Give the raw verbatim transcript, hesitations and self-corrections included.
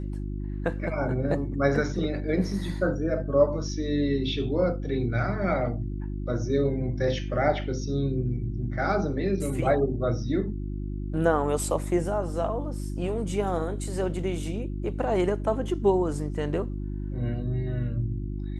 Caramba, mas assim, antes de fazer a prova, você chegou a treinar, fazer um teste prático assim em casa mesmo, um Sim. bairro vazio? Não, eu só fiz as aulas e um dia antes eu dirigi e pra ele eu tava de boas, entendeu? Hum.